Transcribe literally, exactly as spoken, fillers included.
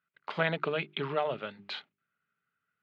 clinically irrelevant.